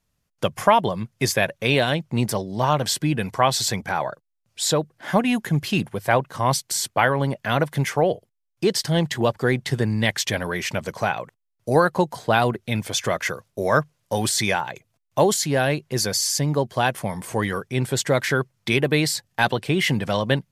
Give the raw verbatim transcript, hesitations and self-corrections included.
The problem is that A I needs a lot of speed and processing power. So how do you compete without costs spiraling out of control? It's time to upgrade to the next generation of the cloud, Oracle Cloud Infrastructure, or O C I. O C I is a single platform for your infrastructure, database, application development,